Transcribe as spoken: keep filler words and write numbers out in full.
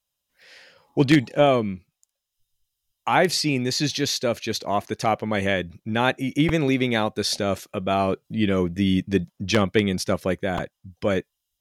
Well, dude, um, I've seen, this is just stuff just off the top of my head, not e- even leaving out the stuff about, you know, the, the jumping and stuff like that. But